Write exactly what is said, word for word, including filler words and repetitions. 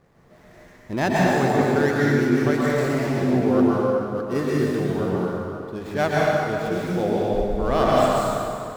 And at that point, the prairie Christ opens the door, or is the door, to the shepherd, the sheepfold for us.